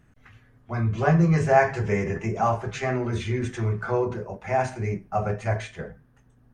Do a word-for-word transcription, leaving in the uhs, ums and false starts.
When blending is activated, the alpha channel is used to encode the opacity of a texture.